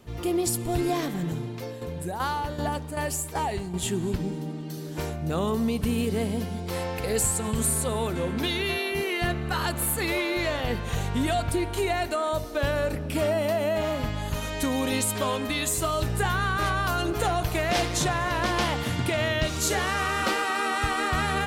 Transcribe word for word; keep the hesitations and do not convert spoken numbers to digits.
che mi spogliavano dalla testa in giù. Non mi dire che son solo mie pazzie, io ti chiedo perché, tu rispondi soltanto che c'è, che c'è.